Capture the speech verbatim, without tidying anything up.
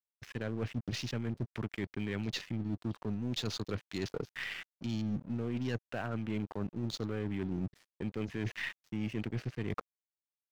hacer algo así precisamente porque tendría mucha similitud con muchas otras piezas y no iría tan bien con un solo de violín. Entonces sí, siento que eso sería